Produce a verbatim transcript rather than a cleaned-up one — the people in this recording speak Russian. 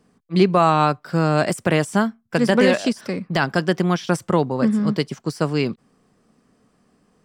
либо к эспрессо. Когда То есть более ты, чистый. Да, когда ты можешь распробовать угу. вот эти вкусовые